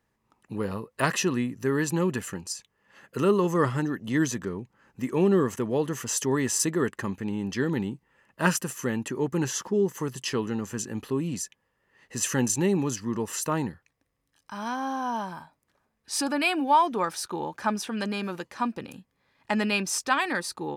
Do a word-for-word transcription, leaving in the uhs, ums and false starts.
Well, actually, there is no difference. A little over a hundred years ago, the owner of the Waldorf Astoria Cigarette Company in Germany asked a friend to open a school for the children of his employees. His friend's name was Rudolf Steiner. Ah, so the name Waldorf School comes from the name of the company, and the name Steiner School